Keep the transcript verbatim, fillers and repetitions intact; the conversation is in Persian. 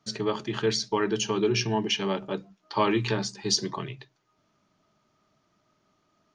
که وقتی خرس وارد چادر شما بشود و تاریک است حس می‌کنید.